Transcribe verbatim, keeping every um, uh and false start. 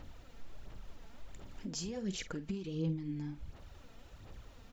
девочка беременна